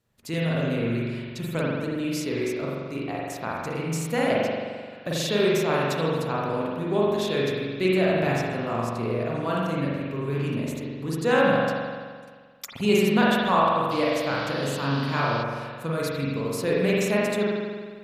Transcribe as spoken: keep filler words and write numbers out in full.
Dermot O'Leary to front the new series of The X Factor instead. A show insider told the tabloid, "We want the show to be bigger and better than last year, and one thing that people really missed was Dermot. He is as much part of The X Factor as Simon Cowell for most people, so it makes sense to